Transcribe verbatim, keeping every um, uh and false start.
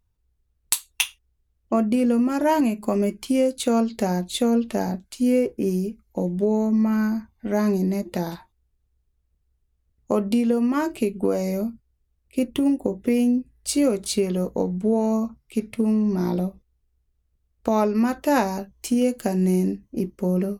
Odilo ma rangi kome tye col tar col tar tye i obwo ma rangine tar odilo ma kigweyo ki tung kupiny ci ocelo obwo ki tung malo pol matar tye ka nen i polo.